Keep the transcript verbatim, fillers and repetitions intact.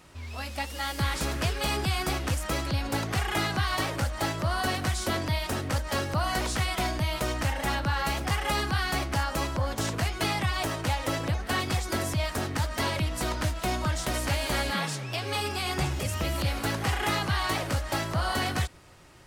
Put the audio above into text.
Ой, как на нашем именины испекли мы каравай. Вот такой вышины, вот такой ширины. Каравай, каравай, кого хочешь выбирай. Я люблю, конечно, всех, но дарить улыбки больше всех. На наши именины испекли мы каравай. Вот такой вышины.